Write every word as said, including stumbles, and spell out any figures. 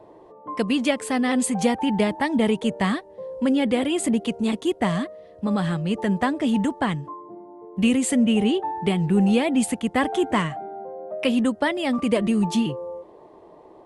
Kebijaksanaan sejati datang dari kita, menyadari sedikitnya kita, memahami tentang kehidupan, diri sendiri, dan dunia di sekitar kita. Kehidupan yang tidak diuji.